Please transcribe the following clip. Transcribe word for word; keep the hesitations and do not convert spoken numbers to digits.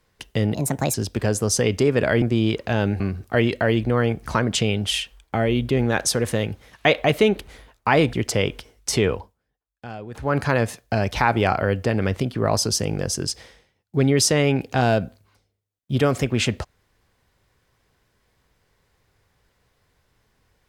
in, in some places because they'll say, David, are you the um are you are you ignoring climate change? Are you doing that sort of thing? I, I think I agree your take too, uh, with one kind of uh, caveat or addendum. I think you were also saying this is when you're saying uh, you don't think we should